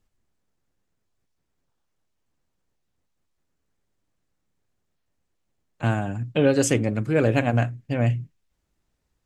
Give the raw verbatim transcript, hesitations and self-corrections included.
อ่าเออเราจะเสียเงินทำเพื่ออะไรทั้งนั้นอ่ะใช่ไหม